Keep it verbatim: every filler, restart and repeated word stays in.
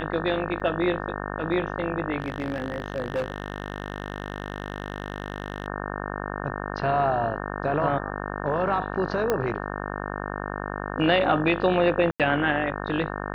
क्योंकि उनकी कबीर कबीर सिंह भी देखी थी मैंने स्पाइडर। अच्छा चलो। हाँ। और आप पूछोगे फिर? नहीं, अभी तो मुझे कहीं जाना है एक्चुअली।